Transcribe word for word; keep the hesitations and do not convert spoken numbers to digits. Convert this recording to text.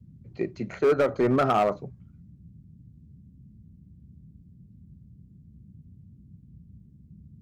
تقدر تلمها على طول.